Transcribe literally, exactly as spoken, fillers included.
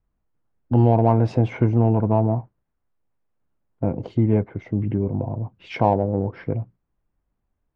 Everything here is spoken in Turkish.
Bu normalde senin sözün olurdu ama sen hile yapıyorsun biliyorum abi. Hiç ağlama boş yere.